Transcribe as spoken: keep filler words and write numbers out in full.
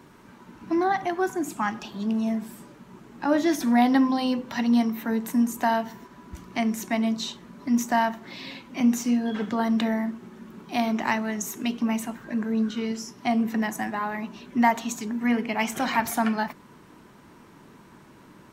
Well, not, it wasn't spontaneous. I was just randomly putting in fruits and stuff and spinach and stuff into the blender, and I was making myself a green juice and Vanessa and Valerie, and that tasted really good. I still have some left.